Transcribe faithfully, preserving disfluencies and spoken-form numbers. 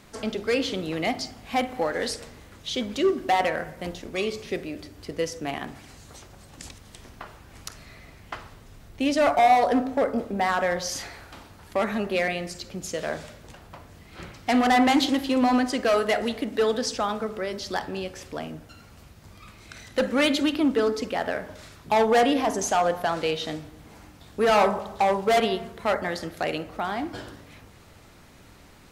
Integration Unit, headquarters, should do better than to raise tribute to this man. These are all important matters for Hungarians to consider. And when I mentioned a few moments ago that we could build a stronger bridge, let me explain. The bridge we can build together already has a solid foundation. We are already partners in fighting crime.